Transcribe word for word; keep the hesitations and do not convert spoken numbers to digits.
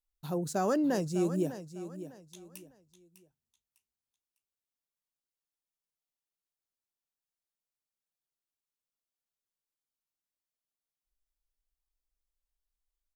Hausawan Najeriya.